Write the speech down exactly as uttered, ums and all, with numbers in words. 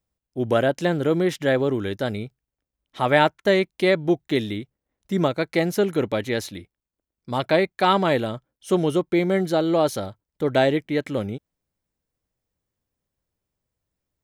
उबरांतल्यान Ramesh driver उलयतां न्ही? हांवें आत्तां एक कॅब बूक केल्ली, ती म्हाका कॅन्सल करपाची आसली. म्हाका एक काम आयलां, सो म्हजो पेमेंट जाल्लो आसा, तो डायरेक्ट येतलो न्ही?